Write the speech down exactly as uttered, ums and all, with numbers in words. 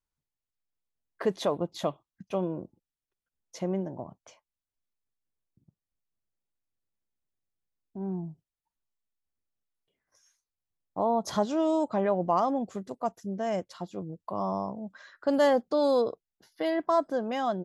그쵸, 그쵸. 좀 재밌는 것 같아요. 음. 어, 자주 가려고 마음은 굴뚝 같은데 자주 못 가. 근데 또 필 받으면